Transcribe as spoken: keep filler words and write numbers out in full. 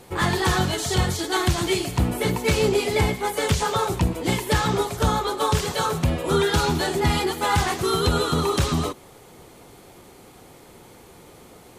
À la recherche d'un indice, c'est fini les princes charmants, les amours comme au bon du temps, où l'on venait de faire la cour.